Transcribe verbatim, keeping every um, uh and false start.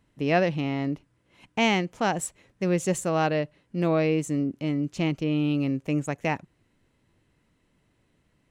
the other hand. And plus, there was just a lot of noise and, and chanting and things like that.